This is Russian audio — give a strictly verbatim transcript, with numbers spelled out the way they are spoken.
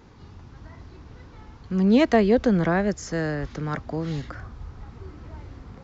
мне тойота нравится это морковник